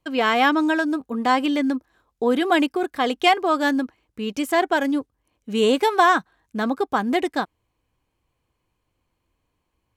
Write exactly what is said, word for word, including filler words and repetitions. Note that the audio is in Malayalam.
വ്യായാമങ്ങളൊന്നും ഉണ്ടാകില്ലെന്നും ഒരു മണിക്കൂർ കളിക്കാൻ പോകാന്നും പി.ടി. സാർ പറഞ്ഞു! വേഗം വാ, നമുക്ക് പന്തെടുക്കാം!